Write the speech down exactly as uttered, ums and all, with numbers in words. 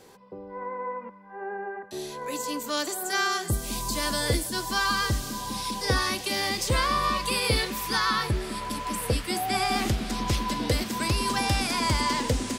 Reaching for the stars, traveling so far, like a dragonfly. Keep your secrets there, keep them everywhere.